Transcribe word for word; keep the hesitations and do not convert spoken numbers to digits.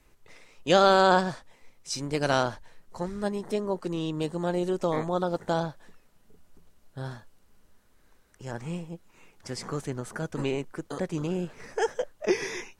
いやー、死んでからこんなに天国に恵まれるとは思わなかった。ああ、いやね、女子高生のスカートめくったりね。